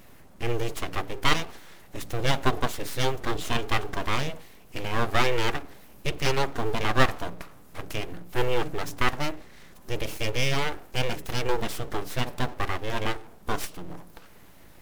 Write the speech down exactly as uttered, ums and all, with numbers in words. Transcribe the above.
En dicha capital estudió composición con Zoltán Kodály y Leo Weiner y piano con Béla Bartók, a quien años más tarde dirigiría el estreno de su concierto para viola póstumo.